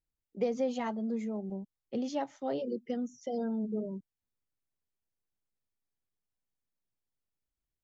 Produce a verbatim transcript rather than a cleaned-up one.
desejada no jogo. Ele já foi ali pensando.